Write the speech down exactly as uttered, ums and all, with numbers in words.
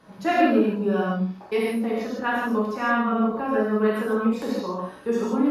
Czego nie lubiłam? Ja tutaj przepraszam, bo chciałam wam pokazać, w ogóle co do mnie przyszło. Już ogólnie